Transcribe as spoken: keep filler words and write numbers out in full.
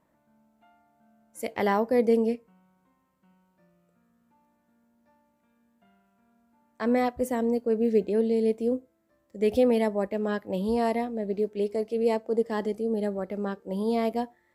से अलाउ कर देंगे। अब मैं आपके सामने कोई भी वीडियो ले लेती हूँ। तो देखिए मेरा वाटर मार्क नहीं आ रहा। मैं वीडियो प्ले करके भी आपको दिखा देती हूँ, मेरा वाटर मार्क नहीं आएगा।